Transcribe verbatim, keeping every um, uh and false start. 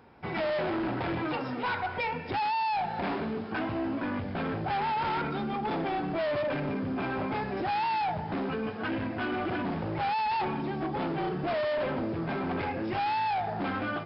Just like a picture.